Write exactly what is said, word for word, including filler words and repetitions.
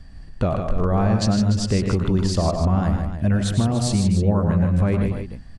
Her eyes unmistakably sought mine, and her smile seemed warm and inviting.